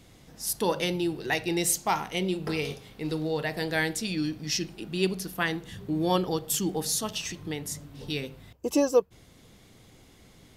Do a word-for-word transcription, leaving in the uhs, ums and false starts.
store any, like in a spa anywhere in the world, I can guarantee you, you should be able to find one or two of such treatments here. It is a